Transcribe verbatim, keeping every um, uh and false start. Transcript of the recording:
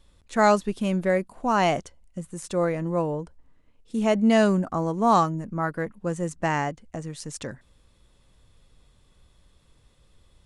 Charles became very quiet as the story unrolled. He had known all along that Margaret was as bad as her sister.